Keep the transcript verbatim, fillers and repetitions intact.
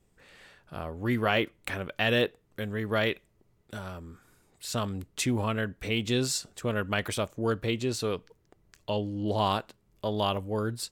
uh, rewrite, kind of edit and rewrite um, some two hundred pages, two hundred Microsoft Word pages. So a lot, a lot of words.